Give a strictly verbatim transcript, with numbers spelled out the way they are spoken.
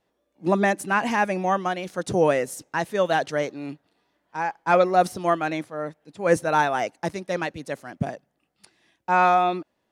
laments not having more money for toys. I feel that, Drayton. I, I would love some more money for the toys that I like. I think they might be different, but... Um,